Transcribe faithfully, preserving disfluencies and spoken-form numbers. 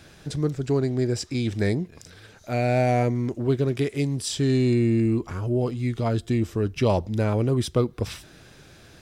Gentlemen, for joining me this evening. Um, we're going to get into uh, what you guys do for a job. Now, I know we spoke before.